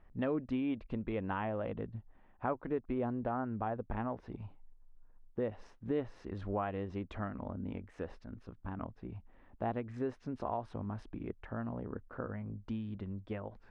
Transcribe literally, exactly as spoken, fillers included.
No deed can be annihilated. How could it be undone by the penalty? This, this is what is eternal in the existence of penalty. That existence also must be eternally recurring deed and guilt.